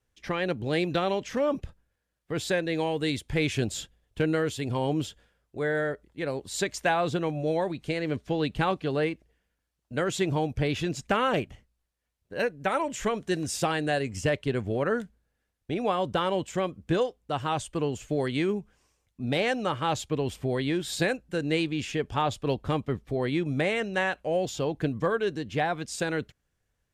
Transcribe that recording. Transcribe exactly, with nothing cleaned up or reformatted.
trying to blame Donald Trump for sending all these patients to nursing homes where, you know, six thousand or more, we can't even fully calculate, nursing home patients died. Donald Trump didn't sign that executive order. Meanwhile, Donald Trump built the hospitals for you, manned the hospitals for you, sent the Navy ship Hospital Comfort for you, manned that also, converted the Javits Center